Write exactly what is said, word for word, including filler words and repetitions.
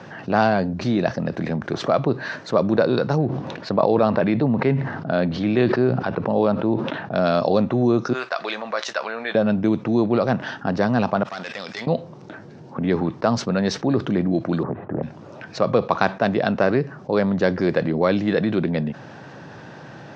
Lagilah kena tuliskan betul. Sebab apa? Sebab budak tu tak tahu. Sebab orang tadi tu mungkin uh, gila ke, ataupun orang tu uh, orang tua ke, tak boleh membaca, tak boleh menulis, dan dia tua pula kan. Ha, janganlah pandai-pandai tengok-tengok. Dia hutang sebenarnya sepuluh, tulis dua puluh. Gitu kan. Sebab apa? Pakatan di antara orang yang menjaga tadi, wali tadi tu dengan ni.